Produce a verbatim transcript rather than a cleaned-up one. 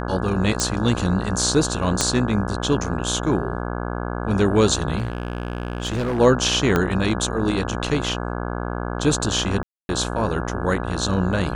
although Nancy Lincoln insisted on sending the children to school, when there was any. She had a large share in Abe's early education, just as she had his father to write his own name